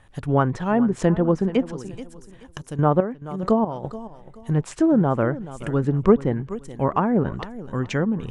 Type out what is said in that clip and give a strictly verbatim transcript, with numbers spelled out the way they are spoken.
At one time, the center was in Italy, at another in Gaul, and at still another it was in Britain, or Ireland, or Germany.